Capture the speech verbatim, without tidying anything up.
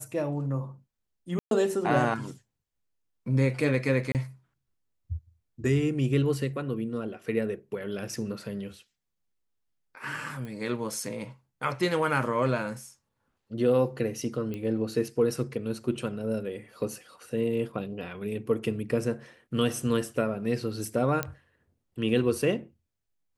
que a uno. Y uno de esos Ah, gratis. ¿de qué, de qué, de qué? De Miguel Bosé cuando vino a la Feria de Puebla hace unos años. Ah, Miguel Bosé. Ah, tiene buenas rolas. Yo crecí con Miguel Bosé, es por eso que no escucho a nada de José José, Juan Gabriel, porque en mi casa no es, no estaban esos, estaba Miguel Bosé